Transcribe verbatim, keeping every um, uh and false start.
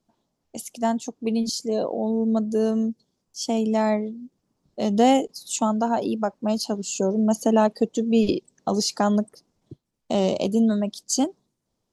eskiden çok bilinçli olmadığım şeyler e, de şu an daha iyi bakmaya çalışıyorum. Mesela kötü bir alışkanlık e, edinmemek için